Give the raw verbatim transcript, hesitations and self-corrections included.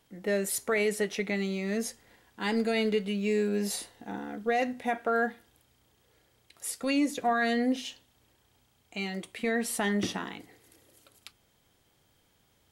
the sprays that you're going to use. I'm going to use uh, red pepper, squeezed orange, and pure sunshine.